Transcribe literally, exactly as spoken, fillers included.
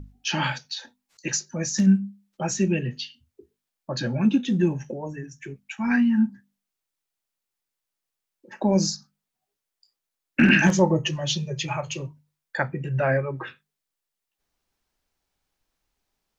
chart expressing possibility. What I want you to do, of course, is to try and, of course, I forgot to mention that you have to copy the dialogue